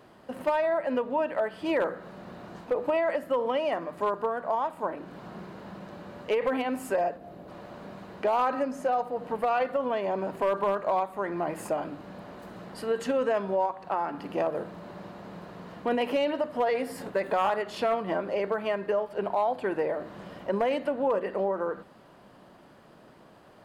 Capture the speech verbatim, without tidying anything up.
The fire and the wood are here, but where is the lamb for a burnt offering?" Abraham said, "God himself will provide the lamb for a burnt offering, my son." So the two of them walked on together. When they came to the place that God had shown him, Abraham built an altar there and laid the wood in order.